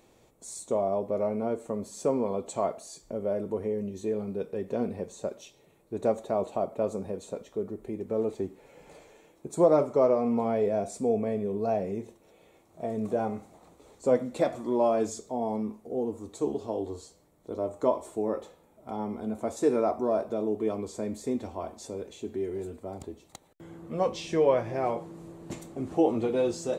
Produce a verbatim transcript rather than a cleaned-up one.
style, but I know from similar types available here in New Zealand that they don't have such, the dovetail type doesn't have such good repeatability. It's what I've got on my uh, small manual lathe, and um, so I can capitalize on all of the tool holders that I've got for it, um, and if I set it up right, they'll all be on the same center height, so that should be a real advantage. I'm not sure how important it is that